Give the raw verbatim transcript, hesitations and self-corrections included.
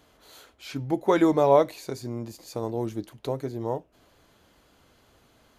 Je suis beaucoup allé au Maroc, ça c'est une des- c'est un endroit où je vais tout le temps quasiment.